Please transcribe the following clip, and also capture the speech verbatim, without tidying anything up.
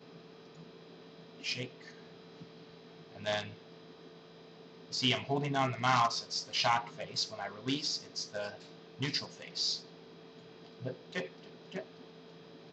shake. And then, see, I'm holding down the mouse, it's the shock face. When I release, it's the neutral face.